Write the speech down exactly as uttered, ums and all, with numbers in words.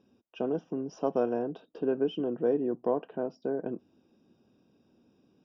Jonathan Sutherland, television and radio broadcaster and